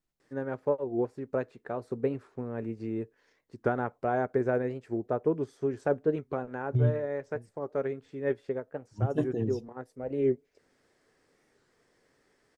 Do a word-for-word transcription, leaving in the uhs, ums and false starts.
Na minha folga, eu gosto de praticar, eu sou bem fã ali de de estar na praia, apesar da gente voltar todo sujo, sabe, todo empanado, Sim, é satisfatório a gente, né, chegar com cansado, viu, que deu certeza. o máximo ali.